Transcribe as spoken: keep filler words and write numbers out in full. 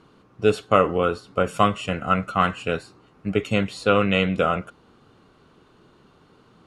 This part was, by function, unconscious, and became so named the unconscious.